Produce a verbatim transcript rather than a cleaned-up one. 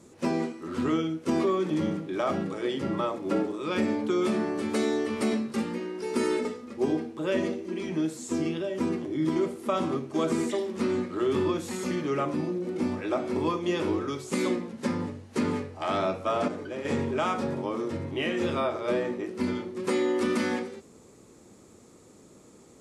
Je connus la prime amourette auprès d'une sirène, une femme poisson. Je reçus de l'amour la première leçon. Avalai la première arête.